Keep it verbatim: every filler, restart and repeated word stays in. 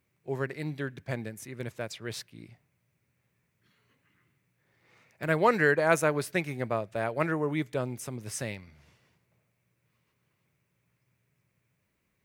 over to interdependence, even if that's risky. And I wondered, as I was thinking about that, I wonder where we've done some of the same.